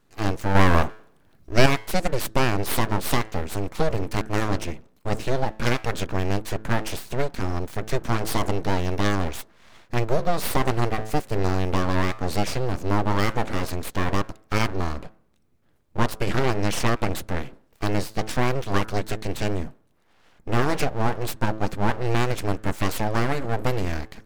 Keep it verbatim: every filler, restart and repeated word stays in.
And Ferrara. Reactivity spans several sectors, including technology, with Hewlett-Packard's agreement to purchase three com for two point seven billion dollars, and Google's seven hundred fifty million dollars acquisition of mobile advertising startup AdMob. What's behind this shopping spree, and is the trend likely to continue? Knowledge at Wharton spoke with Wharton management professor Larry Rabiniak